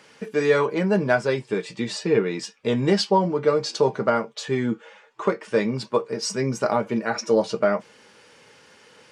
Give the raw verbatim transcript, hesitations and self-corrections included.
Video in the N A S A thirty-two series. In this one we're going to talk about two quick things, but it's things that I've been asked a lot about.